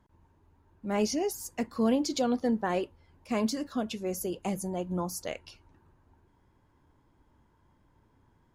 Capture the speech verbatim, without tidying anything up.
Matus, according to Jonathan Bate, came to the controversy as an agnostic.